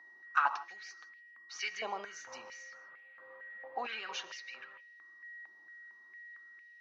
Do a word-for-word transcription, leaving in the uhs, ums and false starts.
Ад пуст, все демоны здесь. Уильям Шекспир.